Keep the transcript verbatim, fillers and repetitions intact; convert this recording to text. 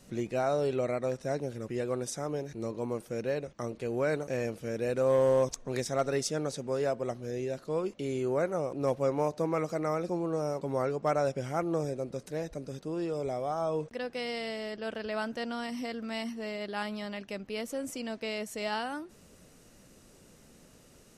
complicado y lo raro de este año es que nos pilla con exámenes, no como en febrero, aunque bueno, en febrero, aunque sea la tradición, no se podía por las medidas COVID y bueno, nos podemos tomar los carnavales como una, como algo para despejarnos de tanto estrés, tantos estudios, lavados. Creo que lo relevante no es el mes del año en el que empiecen, sino que se hagan